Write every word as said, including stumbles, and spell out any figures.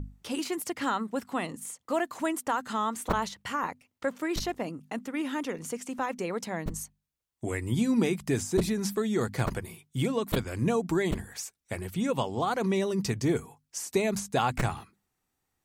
Occasions to come with Quince. Go to quince.com slash pack for free shipping and three sixty-five day returns. When you make decisions for your company, you look for the no-brainers. And if you have a lot of mailing to do, Stamps dot com